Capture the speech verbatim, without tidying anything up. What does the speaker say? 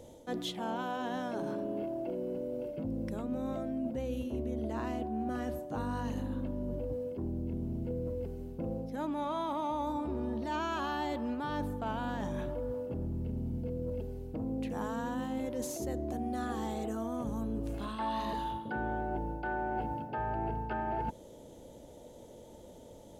A child, come on baby, light my fire. Come on, light my fire. Try to set the night on fire.